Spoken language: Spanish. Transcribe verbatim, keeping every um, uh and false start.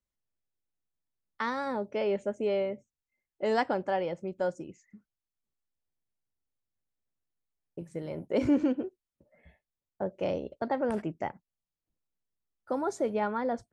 Ah, ok, eso sí es. Es la contraria, es mitosis. Excelente. Ok, otra preguntita. ¿Cómo se llaman las